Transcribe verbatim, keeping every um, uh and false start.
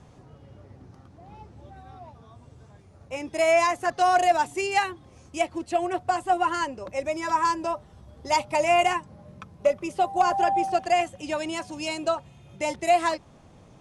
Entré a esa torre vacía y escuché unos pasos bajando. Él venía bajando la escalera del piso cuatro al piso tres y yo venía subiendo del tres al